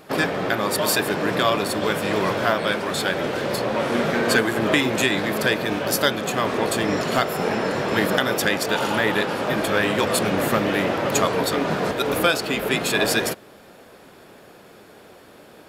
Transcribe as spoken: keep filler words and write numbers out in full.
and are specific regardless of whether you're a powerboat or a sailing boat. So within B and G we've taken the standard chart plotting platform, we've annotated it and made it into a yachtsman friendly chart plotter. The first key feature is that